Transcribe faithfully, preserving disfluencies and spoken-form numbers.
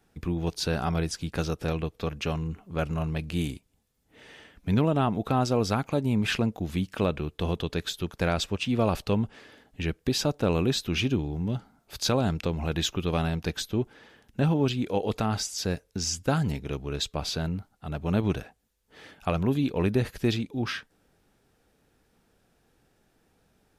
průvodce americký kazatel doktor John Vernon McGee. Minule nám ukázal základní myšlenku výkladu tohoto textu, která spočívala v tom, že pisatel listu Židům v celém tomhle diskutovaném textu nehovoří o otázce, zda někdo bude spasen, anebo nebude, ale mluví o lidech, kteří už